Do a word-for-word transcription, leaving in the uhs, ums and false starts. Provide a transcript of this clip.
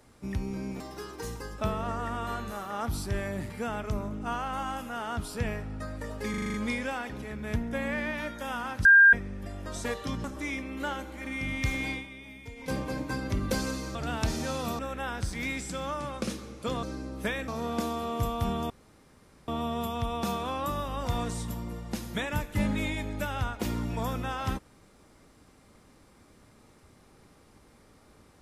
Άναψε γάρο, άναψε, η μοίρα και με πέταξε σε τούτα την άκρη. Τώρα λιώνω να ζήσω, το θέλω μέρα και νύχτα μονάχα.